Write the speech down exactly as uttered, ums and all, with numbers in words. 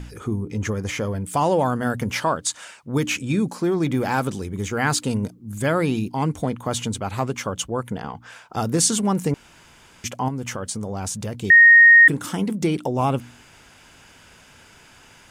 who enjoy the show and follow our American charts, which you clearly do avidly because you're asking very on-point questions about how the charts work now. Uh, this is one thing on the charts in the last decade. You can kind of date a lot of